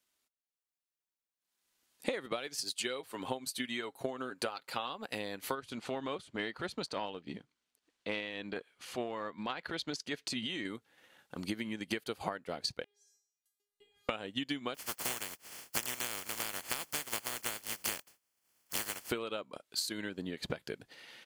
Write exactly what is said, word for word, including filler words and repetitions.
Hey everybody, this is Joe from home studio corner dot com, and first and foremost, Merry Christmas to all of you. And for my Christmas gift to you, I'm giving you the gift of hard drive space. Uh, you do much recording, and you know no matter how big of a hard drive you get, you're going to fill it up sooner than you expected.